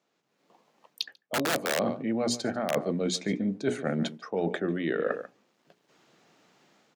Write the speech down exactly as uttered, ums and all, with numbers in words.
However, he was to have a mostly indifferent pro career.